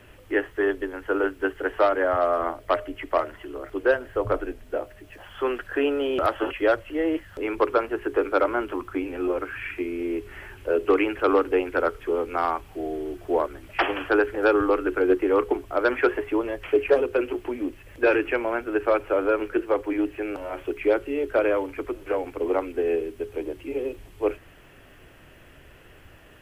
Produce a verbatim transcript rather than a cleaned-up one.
este, bineînțeles, destresarea participanților, studenți sau cadre didactice. Sunt câinii asociației, important este temperamentul câinilor și dorința lor de a interacționa cu, cu oameni. Și, bineînțeles, nivelul lor de pregătire. Oricum, avem și o sesiune specială pentru puiuți, deoarece în momentul de față avem câțiva puiuți în asociație care au început deja un program de, de pregătire. Vor